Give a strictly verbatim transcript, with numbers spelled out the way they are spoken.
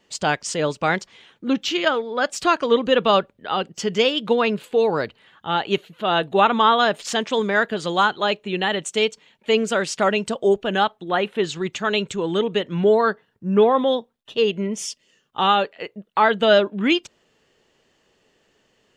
stock sales barns. Lucia, let's talk a little bit about uh, today going forward. Uh, if uh, Guatemala, if Central America is a lot like the United States, things are starting to open up, life is returning to a little bit more normal cadence. Uh, are the REIT